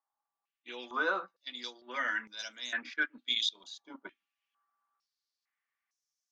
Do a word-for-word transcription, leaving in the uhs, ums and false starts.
You'll live and you'll learn that a man shouldn't be so stupid.